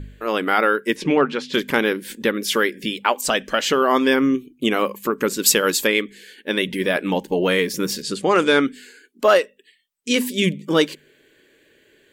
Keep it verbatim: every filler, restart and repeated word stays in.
really matter. It's more just to kind of demonstrate the outside pressure on them, you know, for because of Sarah's fame, and they do that in multiple ways, and this is just one of them. But if you, like,